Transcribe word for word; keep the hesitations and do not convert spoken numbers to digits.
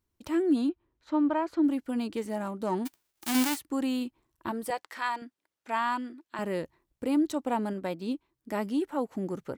बिथांनि समब्रा समब्रिफोरनि गेजेराव दं अमरीश पुरी, आमजाद खान, प्राण आरो प्रेम च'पड़ामोन बायदि गागि फावखुंगुरफोर।